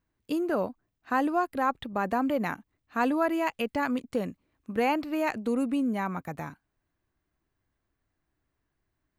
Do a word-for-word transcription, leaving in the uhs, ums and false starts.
ᱤᱧ ᱫᱚ ᱦᱟᱞᱣᱟ ᱠᱨᱟᱯᱷᱴ ᱵᱟᱫᱟᱢ ᱨᱮᱱᱟᱜ ᱦᱟᱞᱩᱣᱟ ᱨᱮᱭᱟᱜ ᱮᱴᱟᱜ ᱢᱤᱫᱴᱟᱝ ᱵᱨᱟᱱᱰ ᱨᱮᱭᱟᱜ ᱫᱩᱨᱤᱵᱤᱧ ᱧᱟᱢ ᱟᱠᱟᱫᱟ ᱾